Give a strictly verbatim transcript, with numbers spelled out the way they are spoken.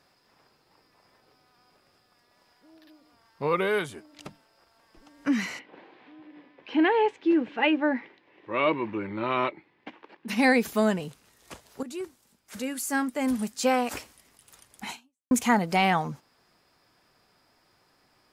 What is it? Can I ask you a favor? Probably not. Very funny. Would you do something with Jack? He's kind of down.